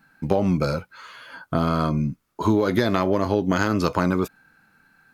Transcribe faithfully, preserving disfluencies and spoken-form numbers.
bomber, um, who, again, I want to hold my hands up. I never